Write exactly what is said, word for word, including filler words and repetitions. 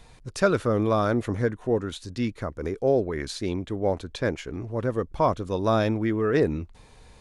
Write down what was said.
The telephone line from headquarters to D Company always seemed to want attention, whatever part of the line we were in.